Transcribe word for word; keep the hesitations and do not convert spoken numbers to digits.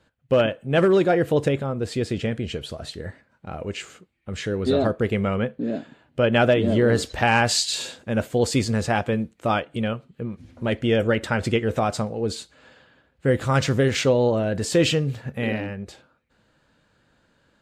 but never really got your full take on the C S A championships last year, uh, which I'm sure was yeah. a heartbreaking moment. Yeah. But now that a yeah, year has passed and a full season has happened, thought, you know, it might be a right time to get your thoughts on what was a very controversial uh, decision and